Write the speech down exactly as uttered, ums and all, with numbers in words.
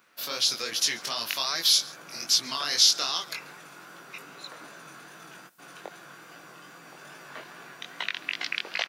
First of those two par fives, it's Maya Stark.